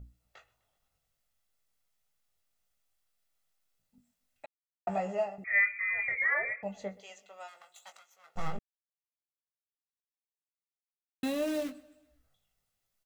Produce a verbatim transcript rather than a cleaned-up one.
Mas é. Com certeza, provavelmente vai ter. Hum,